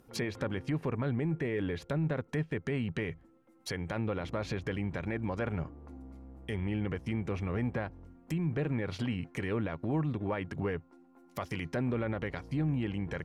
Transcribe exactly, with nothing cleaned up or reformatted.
se estableció formalmente el estándar T C P I P, sentando las bases del Internet moderno. En mil novecientos noventa, Tim Berners-Lee creó la World Wide Web, facilitando la navegación y el intercambio